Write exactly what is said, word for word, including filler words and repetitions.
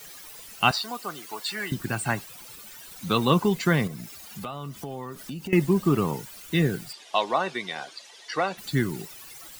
足元にご注意ください。The local train bound for Ikebukuro is arriving at track two.